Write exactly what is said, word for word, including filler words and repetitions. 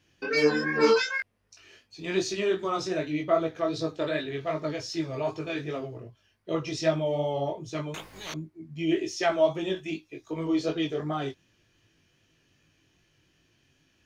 Signore e signori, buonasera. Chi vi parla è Claudio Saltarelli, vi parla da Cassino, dall'Alta Tele di Lavoro. E oggi siamo, siamo, siamo a venerdì e come voi sapete ormai